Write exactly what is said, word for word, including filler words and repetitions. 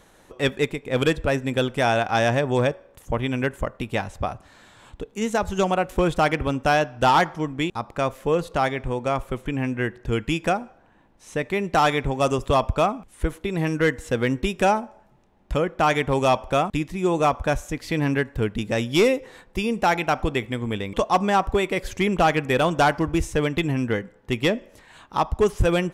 एक एक average price निकल के आया है, वो है फोर्टीन फोर्टी के आसपास। तो इस हिसाब से जो हमारा फर्स्ट टारगेट बनता है दैट वुड बी, आपका फर्स्ट टारगेट होगा फिफ्टीन थर्टी का, सेकेंड टारगेट होगा दोस्तों आपका फिफ्टीन सेवेंटी का, थर्ड टारगेट होगा आपका टी थ्री होगा आपका सिक्सटीन थर्टी का। ये तीन टारगेट आपको देखने को मिलेंगे। तो अब मैं आपको एक एक्सट्रीम टारगेट दे रहा हूं, that would be seventeen hundred. ठीक है, आपको सेवन